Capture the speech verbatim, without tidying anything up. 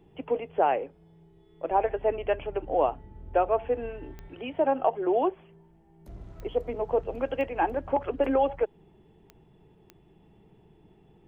die Polizei und hatte das Handy dann schon im Ohr. Daraufhin ließ er dann auch los. Ich habe mich nur kurz umgedreht, ihn angeguckt und bin losgerannt.